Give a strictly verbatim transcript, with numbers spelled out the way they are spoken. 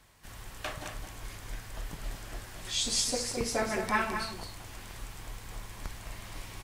It's just sixty-seven pounds.